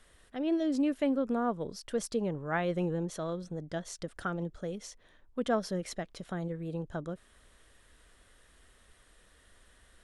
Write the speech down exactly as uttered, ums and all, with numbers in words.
I mean those newfangled novels, twisting and writhing themselves in the dust of commonplace, which also expect to find a reading public.